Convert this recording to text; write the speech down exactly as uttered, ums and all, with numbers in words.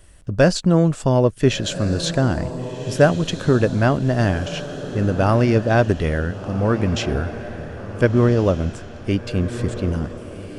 The best known fall of fishes from the sky is that which occurred at Mountain Ash in the valley of Aberdare, Glamorganshire, February eleventh, eighteen fifty-nine.